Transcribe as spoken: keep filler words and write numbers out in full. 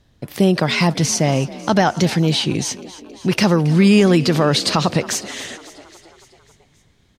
think or have to say about different issues. We cover really diverse topics.